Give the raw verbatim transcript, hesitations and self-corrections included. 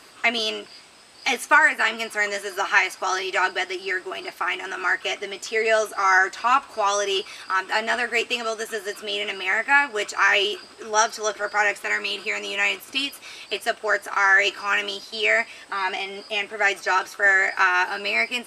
I mean, as far as I'm concerned, this is the highest quality dog bed that you're going to find on the market. The materials are top quality. Um, another great thing about this is it's made in America, which I love to look for products that are made here in the United States. It supports our economy here um, and, and provides jobs for uh, Americans